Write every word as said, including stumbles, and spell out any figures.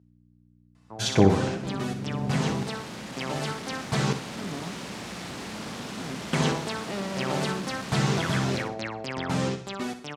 Store.